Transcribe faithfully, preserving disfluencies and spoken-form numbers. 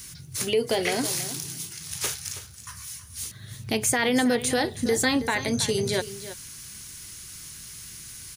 blue color. Next, saree number twelve, design pattern changer.